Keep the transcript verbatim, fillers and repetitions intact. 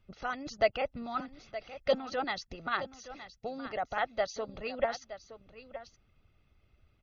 fans d'aquest món que no són estimats, un grapat de somriures